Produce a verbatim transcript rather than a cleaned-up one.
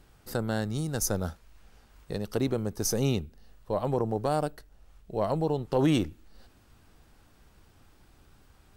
ثمانين سنة، يعني قريبا من تسعين، فهو عمر مبارك وعمر طويل.